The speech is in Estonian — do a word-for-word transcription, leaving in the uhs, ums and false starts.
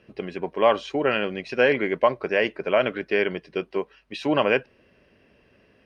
kasutamise populaarsus suurenenud ning seda eelkõige pankade jäikade laenukriteeriumite tõttu, mis suunavad ette